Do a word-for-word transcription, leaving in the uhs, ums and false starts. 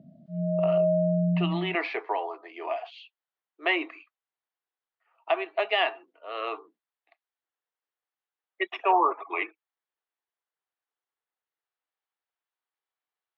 uh, to the leadership role in the U S. Maybe. I mean, again, uh, historically,